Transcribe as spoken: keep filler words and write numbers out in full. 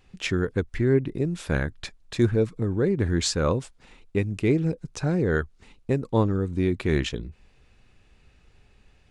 Nature appeared, in fact, to have arrayed herself in gala attire in honor of the occasion.